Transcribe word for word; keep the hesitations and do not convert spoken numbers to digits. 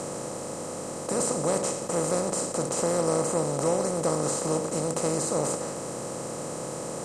This wedge prevents the trailer from rolling down the slope in case of